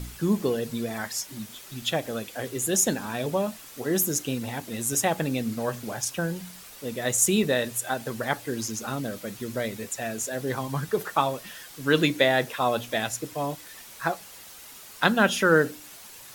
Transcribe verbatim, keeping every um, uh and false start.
Google it, you ask, you, you check it, like, is this in Iowa? Where is this game happening? Is this happening in Northwestern? Like, I see that it's, uh, the Raptors is on there, but you're right. It has every hallmark of college, really bad college basketball. How, I'm not sure